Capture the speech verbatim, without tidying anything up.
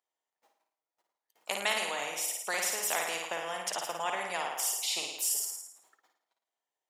In many ways, braces are the equivalent of a modern yacht's sheets.